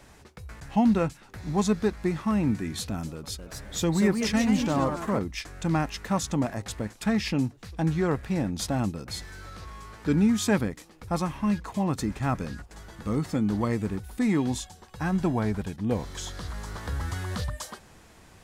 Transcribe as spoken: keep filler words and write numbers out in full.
Honda was a bit behind these standards, so we have changed our approach to match customer expectation and European standards. The new Civic has a high-quality cabin, both in the way that it feels and the way that it looks.